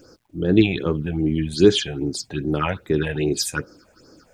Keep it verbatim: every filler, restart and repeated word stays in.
Many of the musicians did not get any